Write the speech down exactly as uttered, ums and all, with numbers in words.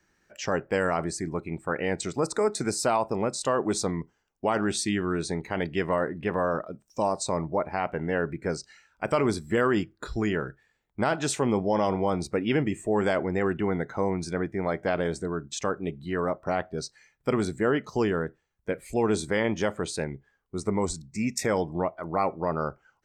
chart there, obviously looking for answers. Let's go to the South and let's start with some wide receivers and kind of give our give our thoughts on what happened there, because I thought it was very clear, not just from the one-on-ones, but even before that when they were doing the cones and everything like that as they were starting to gear up practice, I thought it was very clear that Florida's Van Jefferson was the most detailed route runner